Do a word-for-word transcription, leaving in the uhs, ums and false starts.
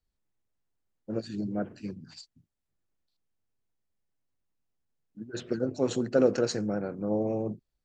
Bueno, señor Martínez. Después en consulta la otra semana, no